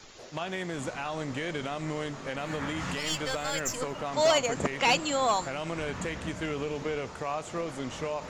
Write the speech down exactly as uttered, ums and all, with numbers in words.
My name is Alan Good, and I'm going, and I'm the lead game designer of SOCOM Confrontation. And I'm going to take you through a little bit of Crossroads and show off